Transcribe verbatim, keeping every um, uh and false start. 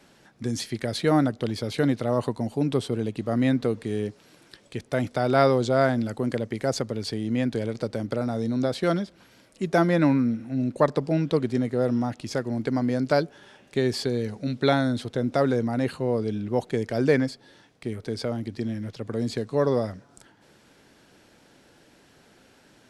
densificación, actualización y trabajo conjunto sobre el equipamiento que, que está instalado ya en la cuenca de la Picasa para el seguimiento y alerta temprana de inundaciones. Y también un, un cuarto punto que tiene que ver más quizá con un tema ambiental, que es eh, un plan sustentable de manejo del bosque de Caldenes, que ustedes saben que tiene nuestra provincia de Córdoba,